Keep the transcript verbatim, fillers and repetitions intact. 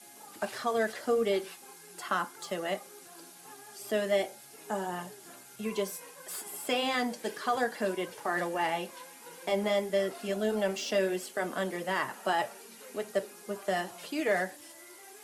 a color-coded top to it so that uh, you just sand the color-coded part away, and then the, the aluminum shows from under that. But with the with the pewter,